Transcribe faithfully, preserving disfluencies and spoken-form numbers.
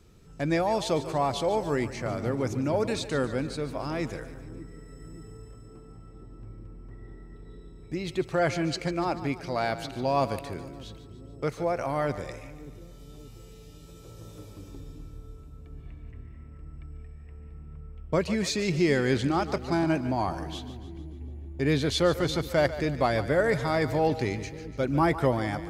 and they also cross over each other with no disturbance of either. These depressions cannot be collapsed lava tubes, but what are they? What you see here is not the planet Mars. It is a surface affected by a very high voltage but microamp